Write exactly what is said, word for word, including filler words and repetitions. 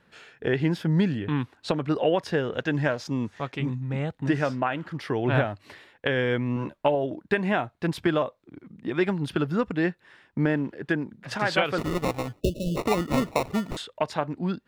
øh, hendes familie, mm. som er blevet overtaget af den her sådan... Fucking madness. Det her mind control ja. her. Øhm, og den her, den spiller... Jeg ved ikke, om den spiller videre på det, men den tager i hvert fald... og tager den ud